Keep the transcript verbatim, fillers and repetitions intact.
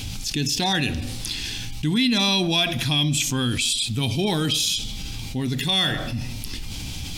Let's get started. Do we know what comes first, the horse or the cart?